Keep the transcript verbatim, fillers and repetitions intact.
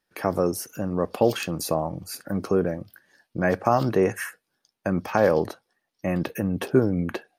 covers in Repulsion songs, including "Napalm Death", "Impaled", and "Entombed".